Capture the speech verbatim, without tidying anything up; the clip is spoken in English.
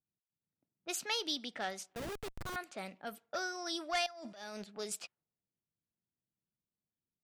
This may be because the liquid content of early whale bones was